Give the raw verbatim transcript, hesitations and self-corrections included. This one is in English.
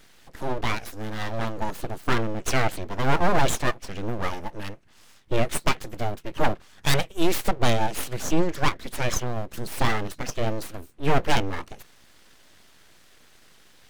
pullbacks and then a longer sort of final maturity, but they were always structured in a way that meant you expected the deal to be pulled. And it used to be a sort of huge reputational concern, especially in sort of European markets.